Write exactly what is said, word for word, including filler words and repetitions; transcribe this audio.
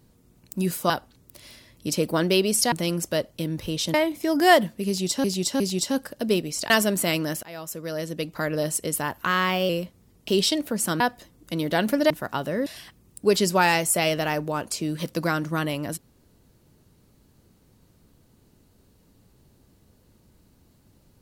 You flop. You take one baby step, things, but impatient. I feel good because you took, because you took, because you took a baby step. As I'm saying this, I also realize a big part of this is that I patient for some step and you're done for the day for others, which is why I say that I want to hit the ground running as